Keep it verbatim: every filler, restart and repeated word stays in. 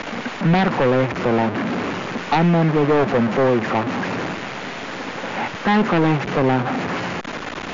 Marko Lehtola, Ammon ja Joukon poika. Taika Lehtola,